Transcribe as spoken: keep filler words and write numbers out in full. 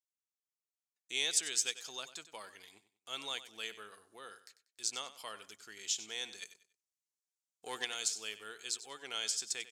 The answer is that collective bargaining, unlike labor or work, is not part of the creation mandate. Organized labor is organized to take